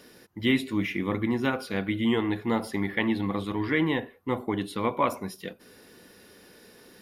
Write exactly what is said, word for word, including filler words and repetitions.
Действующий в Организации Объединенных Наций механизм разоружения находится в опасности.